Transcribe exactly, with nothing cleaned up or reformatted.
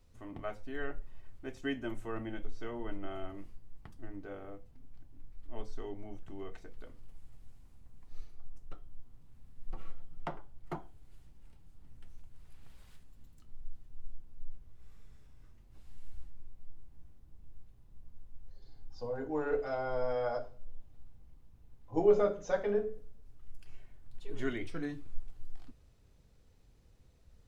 from last year. Let's read them for a minute or so and um, and uh, also move to accept them. Sorry, we're, uh, who was that seconded? Julie. Julie. Julie.